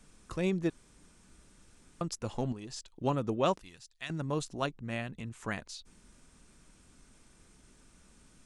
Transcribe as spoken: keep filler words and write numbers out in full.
claimed that once the homeliest, one of the wealthiest, and the most liked man in France.